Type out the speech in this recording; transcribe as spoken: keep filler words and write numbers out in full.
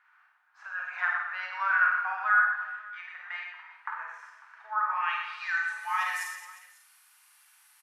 so that if you have a big loaded unfolder, you can make this pour line here as wide as